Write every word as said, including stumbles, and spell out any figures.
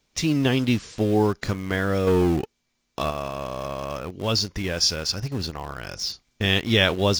nineteen ninety-four Camaro. Uh, it wasn't the S S. I think it was an R S. And yeah, it was